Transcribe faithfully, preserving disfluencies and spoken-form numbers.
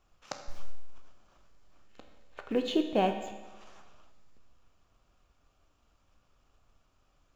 включи пять